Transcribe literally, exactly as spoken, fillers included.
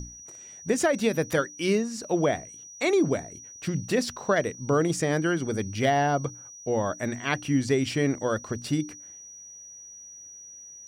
This idea that there is a way, any way, to discredit Bernie Sanders with a jab or an accusation or a critique,